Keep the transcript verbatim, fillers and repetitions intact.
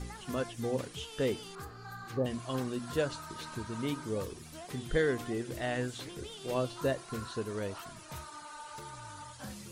much more at stake than only justice to the Negroes, imperative as was that consideration.